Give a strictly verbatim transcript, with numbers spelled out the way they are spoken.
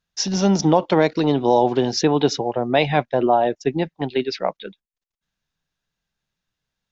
Citizens not directly involved in a civil disorder may have their lives significantly disrupted.